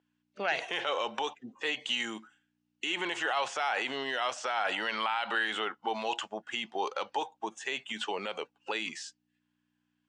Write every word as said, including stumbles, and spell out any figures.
Right. You know, a book can take you, even if you're outside, even when you're outside, you're in libraries with, with multiple people, a book will take you to another place.